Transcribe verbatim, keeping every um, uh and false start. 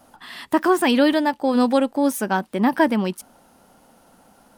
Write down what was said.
高尾山いろいろなこう登るコースがあって、中でも一